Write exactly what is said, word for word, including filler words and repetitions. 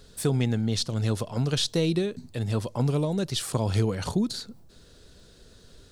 Veel minder mis dan in heel veel andere steden en in heel veel andere landen. Het is vooral heel erg goed.